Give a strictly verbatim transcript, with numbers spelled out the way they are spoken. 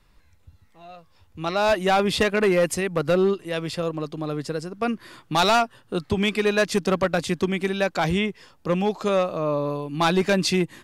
मला या विषयाकडे यायचे बदल या विषयावर मला तुम्हाला विचारायचं आहे, पण मला तुम्ही केलेल्या चित्रपटाची तुम्ही केलेल्या काही प्रमुख मालिकांची